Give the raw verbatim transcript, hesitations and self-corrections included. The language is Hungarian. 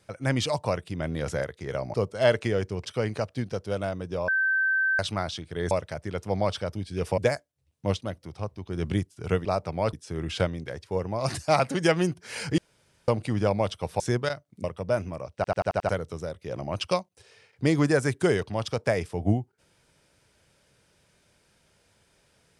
nem is akar kimenni az erkére. Ott erkélyajtócska inkább tüntetően elmegy a másik rész, farkát, illetve a macskát úgy, hogy a fa... De most megtudhattuk, hogy a brit rövid lát a macska szőrű sem mind egyforma. Tehát ugye, mint ki ugye a macska faszébe, marka bent maradt, tehát szeret az erkélyen a macska. Még ugye ez egy kölyök macska, tejfogú.